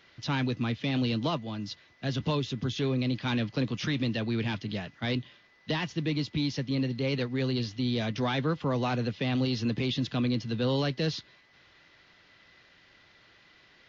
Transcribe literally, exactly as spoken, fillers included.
time with my family and loved ones, as opposed to pursuing any kind of clinical treatment that we would have to get, right? That's the biggest piece at the end of the day that really is the uh, driver for a lot of the families and the patients coming into the villa like this.